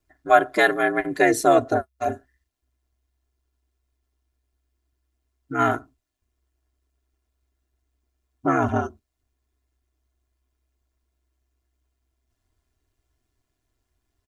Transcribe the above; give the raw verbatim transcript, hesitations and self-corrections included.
Work environment कैसा होता है? हाँ हाँ हाँ।